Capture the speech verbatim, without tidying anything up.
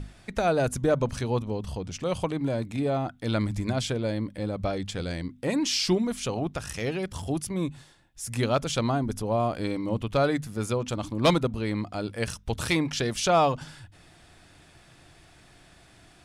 איתה להצביע בבחירות בעוד חודש. לא יכולים להגיע אל המדינה שלהם, אל הבית שלהם. אין שום אפשרות אחרת חוץ מסגירת השמיים בצורה אה, מאוד טוטלית, וזה עוד שאנחנו לא מדברים על איך פותחים כשאפשר,